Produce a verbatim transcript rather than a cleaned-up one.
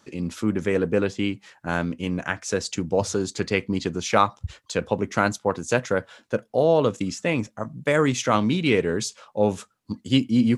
in food availability, um, in access to buses to take me to the shop, to public transport, et cetera, that all of these things are very strong mediators of, he, you